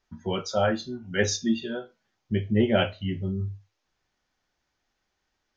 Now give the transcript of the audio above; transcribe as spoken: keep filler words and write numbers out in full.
Vorzeichen westliche mit negativem